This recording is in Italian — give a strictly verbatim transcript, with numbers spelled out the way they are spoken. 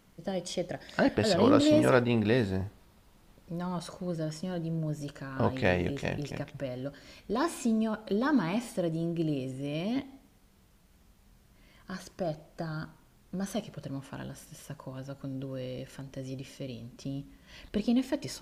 eccetera. Ah, pensavo allora, la inglese... signora di inglese. No, scusa, la signora di musica, okay, il, okay, il, il okay, cappello. Okay. La, signor... la maestra di inglese... Aspetta, ma sai che potremmo fare la stessa cosa con due fantasie differenti? Perché in effetti sono